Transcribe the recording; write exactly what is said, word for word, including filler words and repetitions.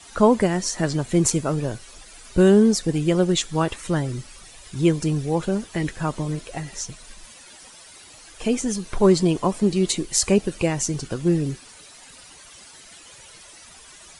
Coal gas has an offensive odour, burns with a yellowish-white flame, yielding water and carbonic acid. Cases of poisoning often due to escape of gas into the room.